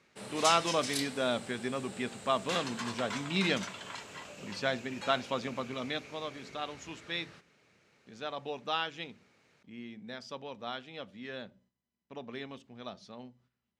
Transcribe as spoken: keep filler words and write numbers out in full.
Do lado, na Avenida Ferdinando Pietro Pavano, no Jardim Miriam, policiais militares faziam patrulhamento quando avistaram um suspeito. Fizeram abordagem e nessa abordagem havia problemas com relação